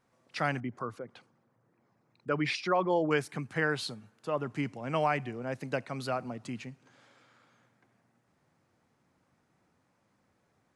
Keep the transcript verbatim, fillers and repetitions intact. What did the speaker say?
trying to be perfect, that we struggle with comparison to other people. I know I do, and I think that comes out in my teaching.